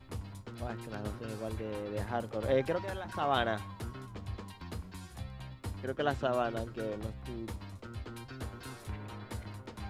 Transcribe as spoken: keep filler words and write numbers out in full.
Oh, es que las dos son igual de, de hardcore. Eh, creo que es la sabana. Creo que la sabana, que no estoy...